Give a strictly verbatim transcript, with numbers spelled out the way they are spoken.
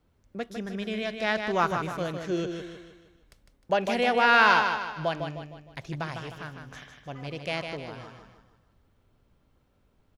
เมื่อกี้มันไม่ได้เรียกแก้ตัวค่ะพี่เฟิร์นคือบอลแค่เรียกว่าบอลอธิบายให้ฟังค่ะบอลไม่ได้แก้ตัว